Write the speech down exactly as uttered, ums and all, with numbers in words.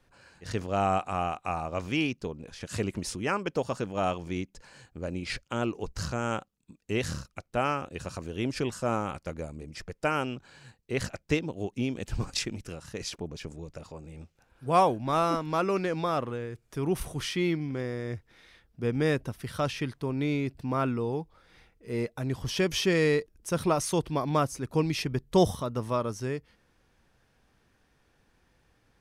החברה הערבית, או חלק מסוים בתוך החברה הערבית, ואני אשאל אותך איך אתה, איך החברים שלך, אתה גם משפטן, איך אתם רואים את מה שמתרחש פה בשבועות האחרונים? וואו, מה, מה לא נאמר? טירוף חושים, באמת, הפיכה שלטונית, מה לא? אני חושב שצריך לעשות מאמץ לכל מי שבתוך הדבר הזה,